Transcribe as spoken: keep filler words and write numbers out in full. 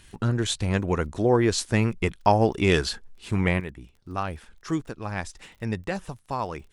understand what a glorious thing it all is. Humanity, life, truth at last, and the death of folly.